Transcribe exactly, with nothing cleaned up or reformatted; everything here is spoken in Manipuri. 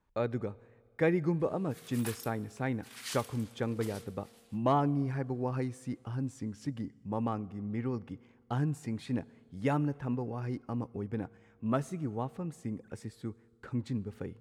ꯑꯗꯨꯒ ꯀꯔꯤꯒꯨꯝꯕ ꯑꯃ ꯆꯤꯟꯗ ꯁꯥꯏꯅ ꯁꯥꯏꯅ ꯆꯥꯛꯈꯨꯝ ꯆꯪꯕ ꯌꯥꯗꯕ ꯃꯥꯡꯉꯤ ꯍꯥꯏꯕ ꯋꯥꯍꯩꯁꯤ ꯑꯍꯟꯁꯤꯡꯁꯤꯒꯤ ꯃꯃꯥꯡꯒꯤ ꯃꯤꯔꯣꯜꯒꯤ ꯑꯍꯟꯁꯤꯡꯁꯤꯅ ꯌꯥꯝꯅ ꯊꯝꯕ ꯋꯥꯍꯩ ꯑꯃ ꯑꯣꯏꯕꯅ ꯃꯁꯤꯒꯤ ꯋꯥꯐꯝꯁꯤꯡ ꯑꯁꯤꯁꯨ ꯈꯪꯖꯤꯟꯕ ꯐꯩ꯫